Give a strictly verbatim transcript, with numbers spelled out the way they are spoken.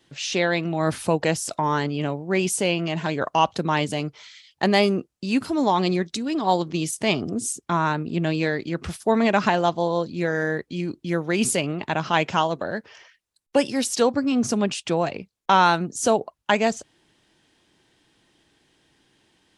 sharing more focus on, you know, racing and how you're optimizing. And then you come along and you're doing all of these things. Um, you know, you're you're performing at a high level, you're you you're racing at a high caliber, but you're still bringing so much joy. Um, so I guess